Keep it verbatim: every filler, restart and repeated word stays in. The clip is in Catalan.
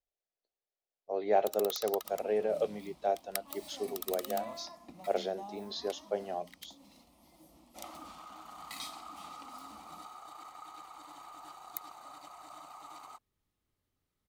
Al llarg de la seua carrera ha militat en equips uruguaians, argentins i espanyols.